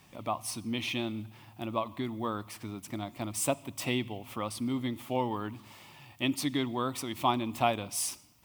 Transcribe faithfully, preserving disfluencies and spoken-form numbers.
about submission and about good works, because it's going to kind of set the table for us moving forward into good works that we find in Titus.